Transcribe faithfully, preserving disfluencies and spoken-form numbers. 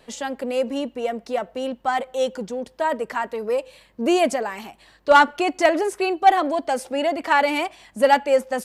निशंक ने भी पीएम की अपील पर एकजुटता दिखाते हुए दिए जलाए हैं। तो आपके टेलीविजन स्क्रीन पर हम वो तस्वीरें दिखा रहे हैं, जरा तेज